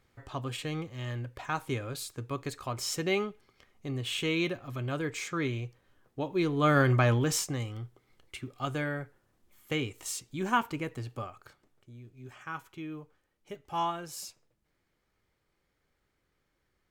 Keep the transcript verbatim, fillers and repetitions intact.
Publishing and Patheos. The book is called Sitting in the Shade of Another Tree, What We Learn by Listening to Other Faiths. You have to get this book. You, you have to hit pause,